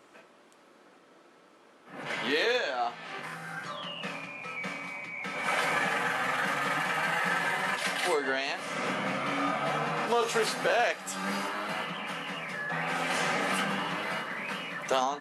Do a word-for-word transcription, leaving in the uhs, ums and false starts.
Yeah! Four grand. Much respect. Don.